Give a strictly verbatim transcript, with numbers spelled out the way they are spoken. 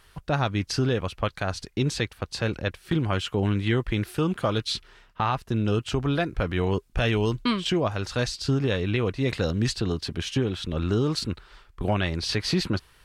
Der har vi tidligere i vores podcast Indsigt fortalt, at Filmhøjskolen European Film College har haft en noget turbulent periode. Mm. syvoghalvtreds tidligere elever, de erklærede mistillid til bestyrelsen og ledelsen på grund af en sexisme